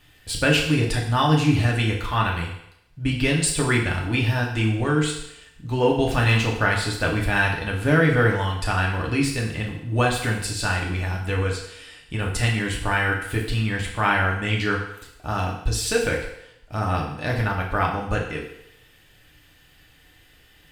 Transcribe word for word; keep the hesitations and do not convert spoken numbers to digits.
especially a technology-heavy economy, begins to rebound. We had the worst global financial crisis that we've had in a very, very long time, or at least in, in Western society we have. There was, you know, ten years prior, fifteen years prior, a major uh, Pacific uh, economic problem. But it,